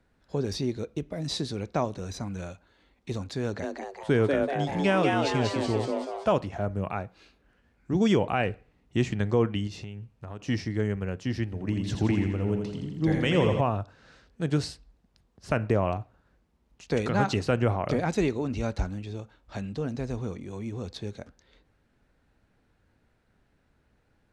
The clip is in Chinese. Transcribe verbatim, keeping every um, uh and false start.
或者是一个一般世俗的道德上的一种罪恶感。罪恶感，你应该要厘清的是说，到底还有没有爱？如果有爱，也许能够厘清，然后继续跟原本的继续努力处理原本的问题。如果没有的话，那就是散掉了，对，赶快解散就好了。对啊，这里有个问题要谈论，就是说，很多人在这会有犹豫，会有罪恶感。